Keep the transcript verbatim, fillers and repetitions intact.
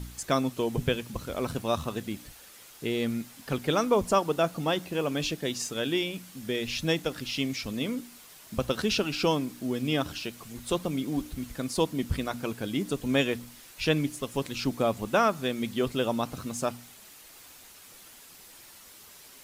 הזכרנו אותו בפרק על החברה החרדית. כלכלן באוצר בדק מה יקרה למשק הישראלי בשני תרחישים שונים. בתרחיש הראשון הוא הניח שקבוצות המיעוט מתכנסות מבחינה כלכלית, זאת אומרת שהן מצטרפות לשוק העבודה ומגיעות לרמת הכנסה